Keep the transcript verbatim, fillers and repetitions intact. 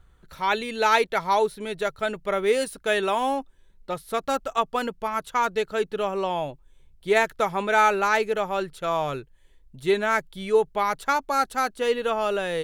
खाली लाइटहाउसमे जखन प्रवेश कयलहुँ तऽ सतत अपन पाछाँ देखैत रहलहुँ किएक तँ हमरा लागि रहल छल जेना कियो पाछाँ पाछाँ चलि रहल अछि।